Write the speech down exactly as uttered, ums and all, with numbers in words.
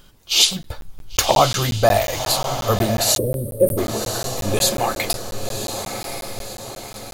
Cheap, tawdry bags are being sold everywhere in this market.